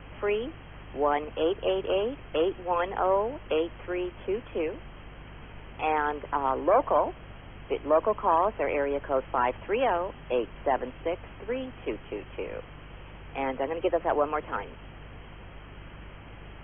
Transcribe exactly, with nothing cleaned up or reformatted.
free, one eight eight eight, eight one zero, eight three two two. And uh, local, local calls are area code five three zero, eight seven six, three two two two. And I'm going to give us that one more time.